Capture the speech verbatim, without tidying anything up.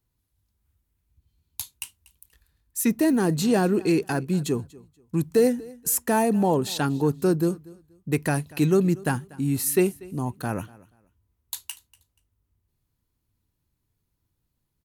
Site na G R A Abidjan rute Sky Mall Changotodo dịka kilomita ise na ọkara.